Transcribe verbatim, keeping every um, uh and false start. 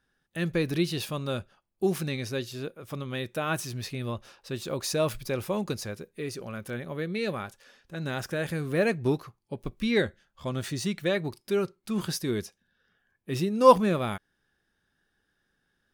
M P drie'tjes van de oefeningen, zodat je van de meditaties misschien wel, zodat je ze ook zelf op je telefoon kunt zetten, is die online training alweer meer waard. Daarnaast krijg je een werkboek op papier, gewoon een fysiek werkboek terug toegestuurd. Is die nog meer waard.